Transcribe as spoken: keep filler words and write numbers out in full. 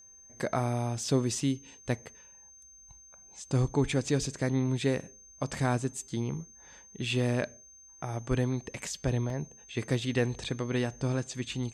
a souvisí, tak z toho koučovacího setkání může odcházet s tím, že a bude mít experiment, že každý den třeba bude dělat tohle cvičení,